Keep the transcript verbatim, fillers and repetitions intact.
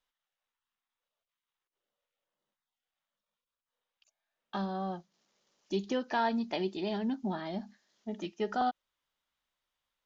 Ờ, chị chưa coi nhưng tại vì chị đang ở nước ngoài á nên chị chưa có.